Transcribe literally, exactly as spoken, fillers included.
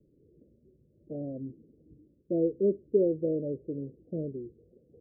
Um, so it's still very nice and handy.